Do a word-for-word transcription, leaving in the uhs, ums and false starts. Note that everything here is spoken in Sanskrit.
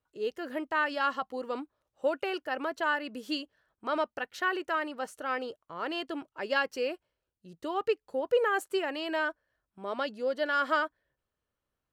एकघण्टायाः पूर्वं होटेल्कर्मचारिभिः मम प्रक्षालितानि वस्त्राणि आनेतुम् अयाचे, इतोऽपि कोपि नास्ति अनेन मम योजनाः